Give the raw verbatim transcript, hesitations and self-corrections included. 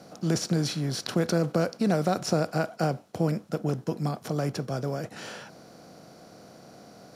listeners use Twitter, but, you know, that's a, a, a point that we'll bookmark for later, by the way.